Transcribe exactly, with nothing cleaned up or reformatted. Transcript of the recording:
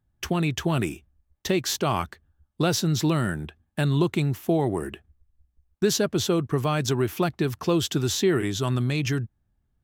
twenty twenty. Take stock, lessons learned, and looking forward. This episode provides a reflective close to the series on the major